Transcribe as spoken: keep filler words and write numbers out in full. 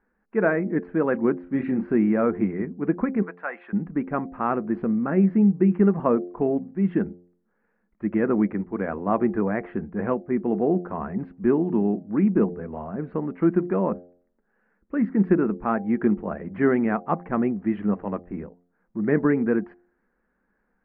G'day, it's Phil Edwards, Vision C E O here, with a quick invitation to become part of this amazing beacon of hope called Vision. Together we can put our love into action to help people of all kinds build or rebuild their lives on the truth of God. Please consider the part you can play during our upcoming Vision-a-thon appeal, remembering that it's